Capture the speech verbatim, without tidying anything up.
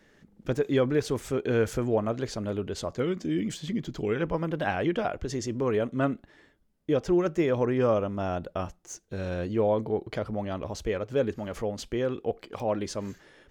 För att jag blev så för, förvånad liksom när Ludde sa att det finns ingen tutorial. Jag bara, men den är ju där precis i början. Men jag tror att det har att göra med att eh, jag och kanske många andra har spelat väldigt många From-spel och har liksom